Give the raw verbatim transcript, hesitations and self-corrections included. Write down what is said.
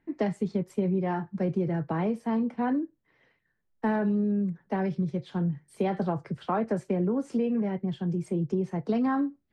dass ich jetzt hier wieder bei dir dabei sein kann. Ähm, da habe ich mich jetzt schon sehr darauf gefreut, dass wir loslegen. Wir hatten ja schon diese Idee seit längerem.